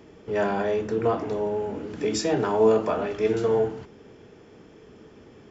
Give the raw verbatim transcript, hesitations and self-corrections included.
ya, I do not know. They say an hour, but I didn't know